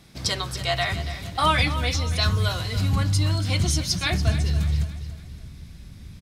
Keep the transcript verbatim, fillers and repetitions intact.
channel together. All our information is down below, and if you want to, hit the subscribe button.